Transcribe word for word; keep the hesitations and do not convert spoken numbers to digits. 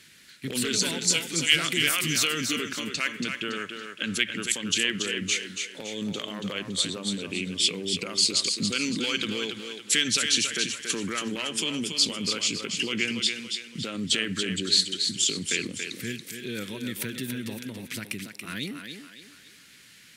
Und wir, sind, wir, wir haben sehr guten Kontakt mit der Entwickler von JBridge und arbeiten zusammen mit ihm. So, das ist, wenn Leute will vierundsechzig Bit Programm laufen mit zweiunddreißig Bit Plugins, dann JBridge ist zu empfehlen. Fällt, äh, Rodney, fällt dir denn überhaupt noch ein Plugin ein?